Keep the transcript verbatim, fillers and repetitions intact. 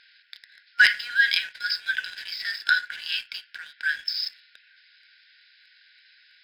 But even enforcement officers are creating problems.